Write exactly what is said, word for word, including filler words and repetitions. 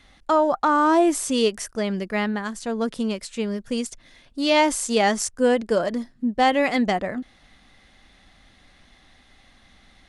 Oh, I see, exclaimed the Grand Master, looking extremely pleased. Yes, yes, good, good. Better and better.